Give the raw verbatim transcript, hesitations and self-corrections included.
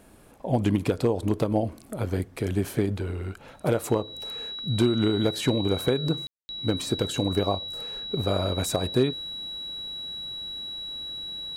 en deux mille quatorze, notamment avec l'effet de, à la fois de l'action de la Fed, même si cette action, on le verra, va, va s'arrêter.